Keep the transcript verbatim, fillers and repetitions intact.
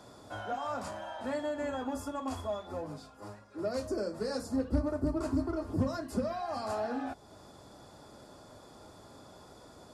Ja, nee, nee, nee, da musst du noch mal fragen, glaube ich. Leute, wer ist für Primetime?